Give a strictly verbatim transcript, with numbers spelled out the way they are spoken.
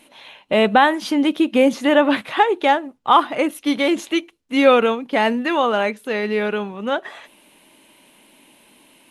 E, ben şimdiki gençlere bakarken ah eski gençlik diyorum. Kendim olarak söylüyorum bunu.